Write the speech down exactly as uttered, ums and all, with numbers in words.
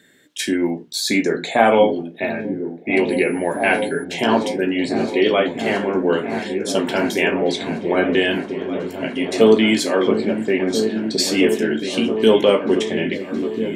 to see their cattle and be able to get a more accurate count than using a daylight camera where sometimes the animals can blend in. Uh, utilities are looking at things to see if there's heat buildup, which can indicate